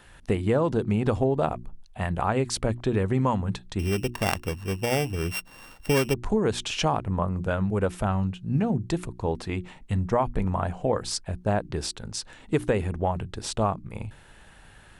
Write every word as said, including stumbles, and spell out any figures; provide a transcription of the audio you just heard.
They yelled at me to hold up, and I expected every moment to hear the crack of revolvers, for the poorest shot among them would have found no difficulty in dropping my horse at that distance if they had wanted to stop me.